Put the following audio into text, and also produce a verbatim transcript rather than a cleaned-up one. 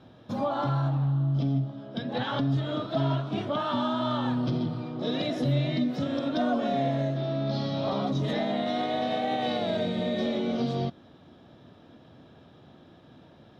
Down to Gorky Park, listening to the wind of change.